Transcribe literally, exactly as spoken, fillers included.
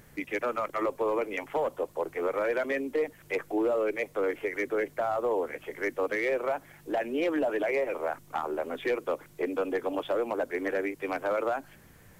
Dice, no, no, no lo puedo ver ni en fotos, porque verdaderamente, escudado en esto del secreto de Estado o en el secreto de guerra, la niebla de la guerra habla, ¿no es cierto? En donde, como sabemos, la primera víctima es la verdad,